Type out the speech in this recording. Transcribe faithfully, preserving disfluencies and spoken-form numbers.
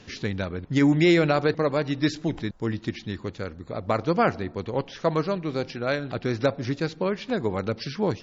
nawet. Nie umieją nawet prowadzić dysputy politycznej chociażby, a bardzo ważnej, od samorządu zaczynając, a to jest dla życia społecznego, dla przyszłości.